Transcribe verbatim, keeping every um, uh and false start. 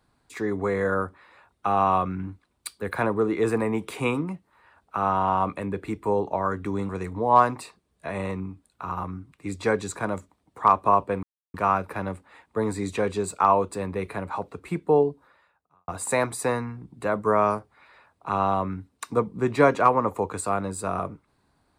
where um, there kind of really isn't any king, um, and the people are doing what they want, and um, these judges kind of prop up, and God kind of brings these judges out, and they kind of help the people. Uh, Samson, Deborah. Um, the, the judge I want to focus on is uh,